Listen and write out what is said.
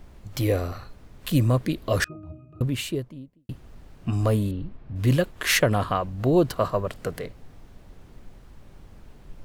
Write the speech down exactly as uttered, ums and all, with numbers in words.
अद्य किमपि अशुभं भविष्यतीति मयि विलक्षणः बोधः वर्तते।